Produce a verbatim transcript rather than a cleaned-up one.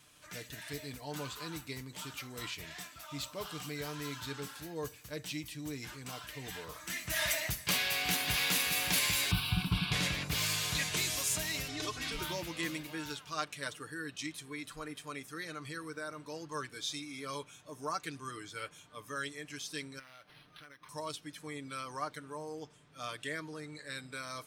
that can fit in almost any gaming situation. He spoke with me on the exhibit floor at G two E in October. Welcome to the Global Gaming Business Podcast. We're here at G two E twenty twenty-three, and I'm here with Adam Goldberg, the C E O of Rock and Brews, a, a very interesting uh, kind of cross between uh, rock and roll, uh, gambling, and uh,